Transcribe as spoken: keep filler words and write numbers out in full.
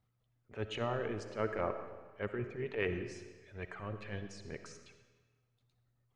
The jar is dug up every three days and the contents mixed.